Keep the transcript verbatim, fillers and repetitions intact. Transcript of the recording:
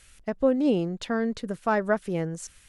Eponine turned to the five ruffians.